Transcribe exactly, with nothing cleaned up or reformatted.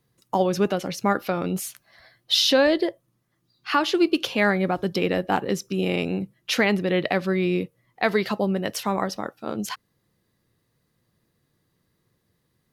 always with us, our smartphones. Should, how should we be caring about the data that is being transmitted every every couple minutes from our smartphones?